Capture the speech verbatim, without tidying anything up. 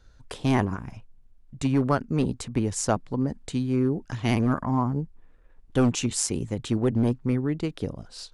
Can I? Do you want me to be a supplement to you, a hanger-on? Don't you see that you would make me ridiculous?